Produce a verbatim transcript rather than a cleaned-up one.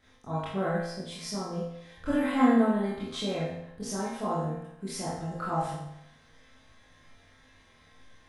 Aunt Merce, when she saw me, put her hand on an empty chair beside Father, who sat by the coffin.